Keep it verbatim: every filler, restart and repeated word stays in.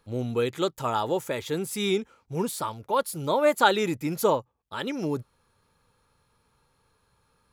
मुंबयंतलो थळावो fashion scene म्हूण सामकोच नवे चाली रितींचो आनी मोदी